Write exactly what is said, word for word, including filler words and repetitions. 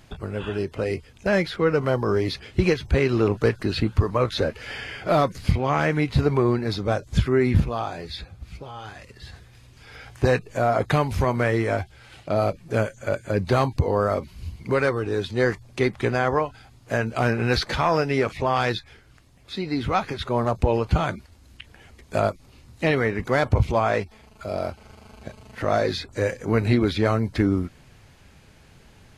whenever they play Thanks for the Memories. He gets paid a little bit because he promotes that. Uh, Fly Me to the Moon is about three flies, flies that uh, come from a, uh, uh, a, a dump or a, whatever it is near Cape Canaveral, and, and this colony of flies see these rockets going up all the time. Uh, anyway, the grandpa fly uh, tries, uh, when he was young, to